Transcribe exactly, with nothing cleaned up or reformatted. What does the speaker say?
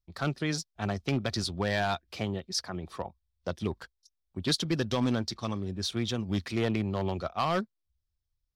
countries. And I think that is where Kenya is coming from. That look, we used to be the dominant economy in this region. We clearly no longer are.